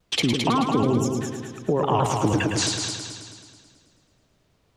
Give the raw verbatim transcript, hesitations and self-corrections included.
to off-limits or off-limits.